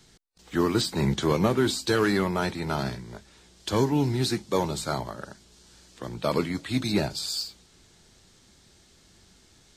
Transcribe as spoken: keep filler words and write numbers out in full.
You're listening to another Stereo ninety-nine, Total Music Bonus Hour from W P B S.